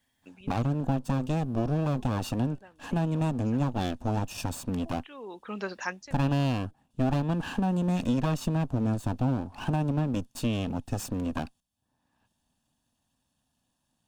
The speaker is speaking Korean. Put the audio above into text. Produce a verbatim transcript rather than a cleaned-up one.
마른 골짜기에 물을 나게 하시는 하나님의 능력을 보여주셨습니다. 그러나 요람은 하나님의 일하심을 보면서도 하나님을 믿지 못했습니다.